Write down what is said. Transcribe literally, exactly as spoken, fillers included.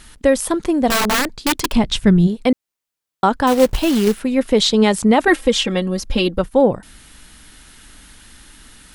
There's something that I want you to catch for me, and luck I will pay you for your fishing as never fisherman was paid before.